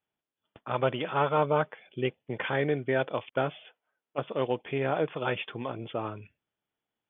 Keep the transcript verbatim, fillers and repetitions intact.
Aber die Arawak legten keinen Wert auf das, was Europäer als Reichtum ansahen.